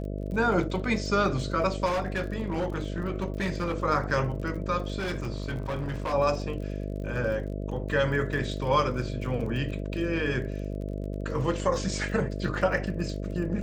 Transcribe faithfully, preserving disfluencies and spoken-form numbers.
Não, eu tô pensando, os caras falaram que é bem louco esse filme, eu tô pensando, eu falei, ah, cara, vou perguntar pra você, tá? Você pode me falar, assim, é, qualquer meio que a história desse John Wick, porque eu vou te falar sinceramente, o cara que me, que me